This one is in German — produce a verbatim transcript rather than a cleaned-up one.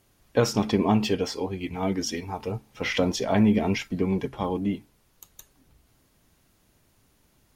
Erst nachdem Antje das Original gesehen hatte, verstand sie einige Anspielungen der Parodie.